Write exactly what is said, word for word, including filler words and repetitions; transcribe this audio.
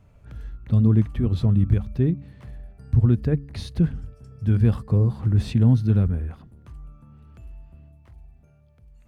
Dans nos lectures en liberté, pour le texte de Vercors, Le silence de la mer.